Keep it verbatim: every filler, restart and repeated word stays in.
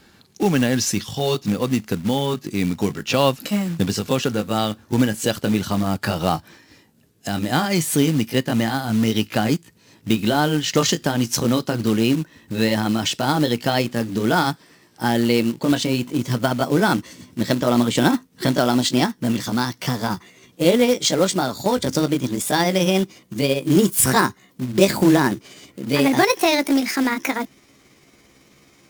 הוא מנהל שיחות מאוד מתקדמות עם גורבצ'וב, כן. ובסופו של דבר הוא מנצח את המלחמה הקרה. המאה ה-עשרים נקראת המאה האמריקאית, בגלל שלושת הניצחונות הגדולים, וההשפעה האמריקאית הגדולה, על כל מה שהתהווה בעולם. מלחמת העולם הראשונה, מלחמת העולם השנייה, והמלחמה הקרה. אלה שלוש מערכות שארצות הברית נכנסה אליהן, וניצחה בכולן. אבל בוא נתאר את המלחמה הקרה.